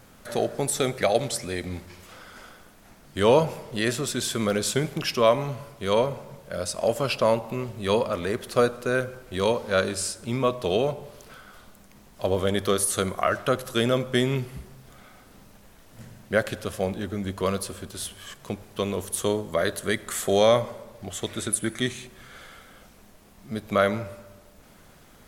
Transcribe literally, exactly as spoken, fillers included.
Ob und so im Glaubensleben. Ja, Jesus ist für meine Sünden gestorben, ja, er ist auferstanden, ja, er lebt heute, ja, er ist immer da, aber wenn ich da jetzt so im Alltag drinnen bin, merke ich davon irgendwie gar nicht so viel. Das kommt dann oft so weit weg vor, was hat das jetzt wirklich mit meinem